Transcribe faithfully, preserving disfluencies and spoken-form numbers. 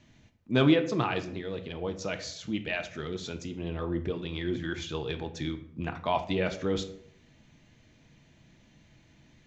And then we had some highs in here, like, you know, White Sox sweep Astros, since even in our rebuilding years, we were still able to knock off the Astros.